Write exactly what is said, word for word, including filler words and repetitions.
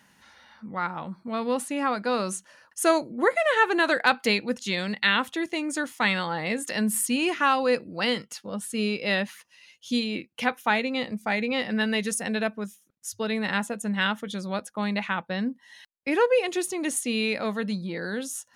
Wow. Well, we'll see how it goes. So we're going to have another update with June after things are finalized and see how it went. We'll see if he kept fighting it and fighting it, and then they just ended up with splitting the assets in half, which is what's going to happen. It'll be interesting to see over the years